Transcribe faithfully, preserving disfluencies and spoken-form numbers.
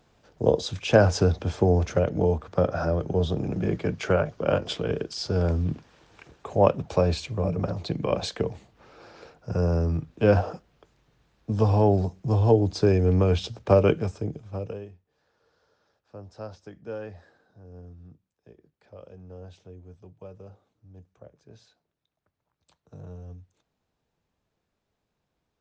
Lots of chatter before Track Walk about how it wasn't going to be a good track, but actually it's um, quite the place to ride a mountain bicycle. Um, yeah, the whole the whole team and most of the paddock, I think, have had a fantastic day. Um, it cut in nicely with the weather mid-practice. Um,